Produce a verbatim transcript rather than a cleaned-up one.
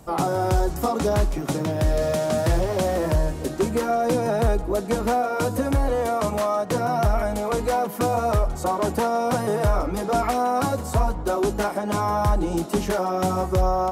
عاد فرقك خير الدقايق وقفت من يوم وداعني وقفة صارت ايامي بعد صدى وتحناني تشابه.